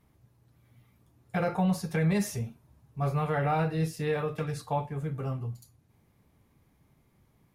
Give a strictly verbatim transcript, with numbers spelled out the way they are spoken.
Era como se tremesse? Mas na verdade esse era o telescópio vibrando.